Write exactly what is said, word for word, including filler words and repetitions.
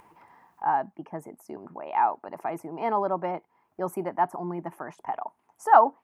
uh, because it's zoomed way out. But if I zoom in a little bit, you'll see that that's only the first petal. So